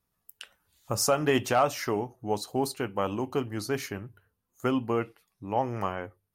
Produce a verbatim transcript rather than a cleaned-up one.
A Sunday jazz show was hosted by local musician Wilbert Longmire.